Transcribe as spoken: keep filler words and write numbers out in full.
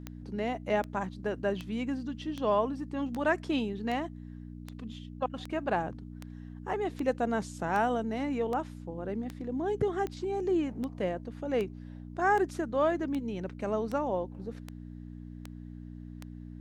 né? É a parte da, das vigas e dos tijolos e tem uns buraquinhos, né? Tipo de tijolos quebrados. Aí minha filha tá na sala, né? E eu lá fora. Aí minha filha, mãe, tem um ratinho ali no teto. Eu falei, para de ser doida, menina, porque ela usa óculos. Eu falei,